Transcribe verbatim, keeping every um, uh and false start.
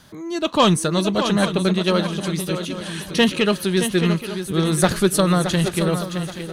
Nie do końca, no zobaczymy jak to będzie działać w rzeczywistości. Część kierowców jest tym zachwycona, część kierowców